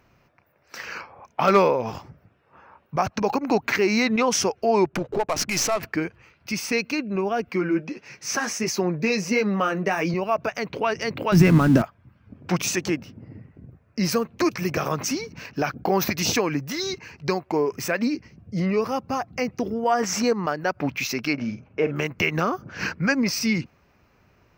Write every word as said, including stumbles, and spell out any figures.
Alors, bato comme qu'on créer nyonso oyo, pourquoi? Parce qu'ils savent que Tshisekedi n'aura que le... Ça, c'est son deuxième mandat. Il n'y aura pas un, trois, un troisième mandat pour Tshisekedi. Ils ont toutes les garanties. La Constitution le dit. Donc, euh, ça dit, il n'y aura pas un troisième mandat pour Tshisekedi. Et maintenant, même si